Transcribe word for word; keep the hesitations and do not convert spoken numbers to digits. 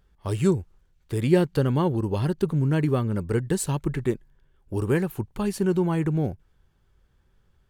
ஐயோ! தெரியாத்தனமா ஒரு வாரத்துக்கு முன்னாடி வாங்குன பிரெட்ட சாப்பிட்டுட்டேன், ஒருவேள ஃபுட் பாய்சன் எதுவும் ஆயிடுமோ!